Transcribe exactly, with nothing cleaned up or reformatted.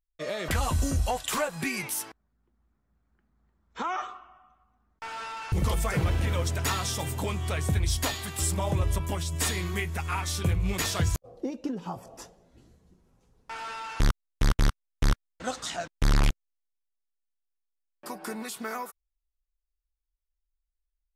K U auf Trap Beats. Ha? Und auf einmal geht euch der Arsch auf Grundeis, denn ich stopfe das Maul, als ob euch zehn Meter Arsch in den Mund scheiß. Ekelhaft. Gucke nicht mehr auf.